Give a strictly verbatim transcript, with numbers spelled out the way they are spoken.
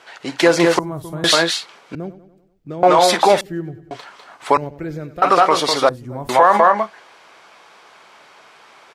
e que as informações não, não, não se confirmam, foram apresentadas para a sociedade de uma forma